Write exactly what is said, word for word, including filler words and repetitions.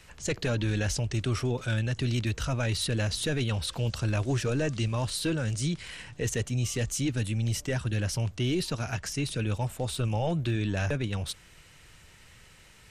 Secteur de la santé toujours, un atelier de travail sur la surveillance contre la rougeole démarre ce lundi. Cette initiative du ministère de la Santé sera axée sur le renforcement de la surveillance